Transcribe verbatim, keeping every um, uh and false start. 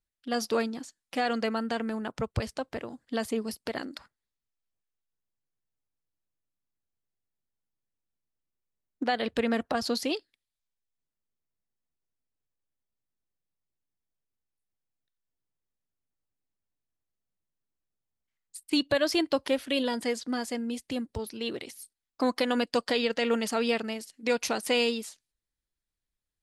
Las dueñas quedaron de mandarme una propuesta, pero la sigo esperando. Dar el primer paso, sí. Sí, pero siento que freelance es más en mis tiempos libres. Como que no me toca ir de lunes a viernes, de ocho a seis.